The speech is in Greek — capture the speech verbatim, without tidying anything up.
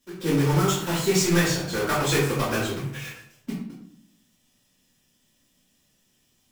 και ενδεχομένως θα χέσει μέσα. Ξέρω, κάπως έτσι το φαντάζομαι.